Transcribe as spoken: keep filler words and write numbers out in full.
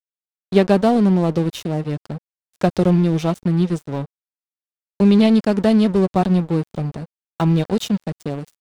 Я гадала на молодого человека, с которым мне ужасно не везло. У меня никогда не было парня-бойфренда, а мне очень хотелось.